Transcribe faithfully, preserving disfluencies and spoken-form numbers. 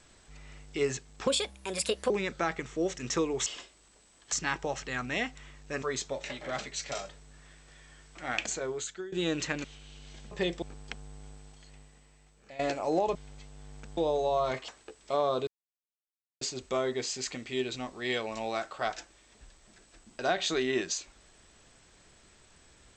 is push it and just keep pulling it back and forth until it'll snap off down there. Then free spot for your graphics card. Alright, so we'll screw the antenna. People, and a lot of people are like, oh, this, this is bogus, this computer's not real, and all that crap. It actually is.